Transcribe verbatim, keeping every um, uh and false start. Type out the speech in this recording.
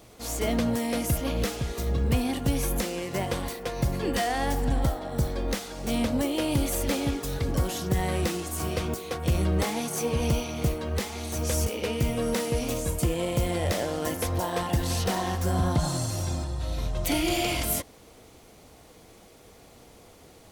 Все мысли, мир без тебя давно не мыслим. Нужно идти и найти силы сделать пару шагов. Ты